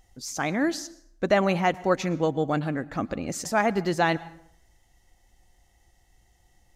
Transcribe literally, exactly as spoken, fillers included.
signers, but then we had Fortune Global one hundred companies. So I had to design